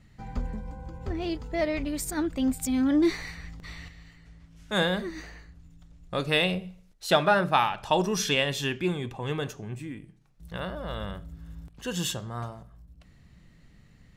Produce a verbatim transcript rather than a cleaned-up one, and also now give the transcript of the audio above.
I'd better do something soon. 嗯 ，OK， 想办法逃出实验室，并与朋友们重聚。啊，这是什么？